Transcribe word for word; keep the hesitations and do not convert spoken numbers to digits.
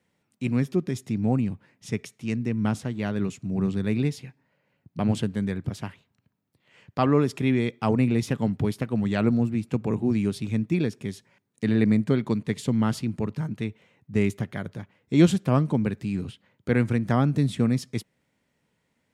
Y nuestro testimonio se extiende más allá de los muros de la iglesia. Vamos a entender el pasaje. Pablo le escribe a una iglesia compuesta, como ya lo hemos visto, por judíos y gentiles, que es el elemento del contexto más importante de esta carta. Ellos estaban convertidos, pero enfrentaban tensiones espirituales.